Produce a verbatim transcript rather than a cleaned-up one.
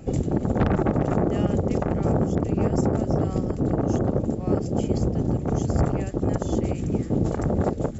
Да, ты прав, что я сказала то, что у вас чисто дружеские отношения.